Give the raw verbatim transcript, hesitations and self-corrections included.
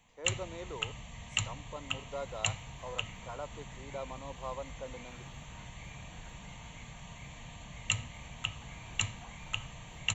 ಹೇಳಿದ ಮೇಲೂ ಸ್ಟಂಪನ್ನು ಮುರಿದಾಗ ಅವರ ಕಳಪೆ ಕ್ರೀಡಾ ಮನೋಭಾವನ ಕಂಡು ನನಗೆ